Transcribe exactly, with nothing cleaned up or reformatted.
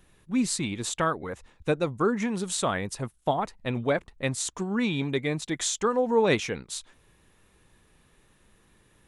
We see, to start with, that the virgins of science have fought and wept and screamed against external relations.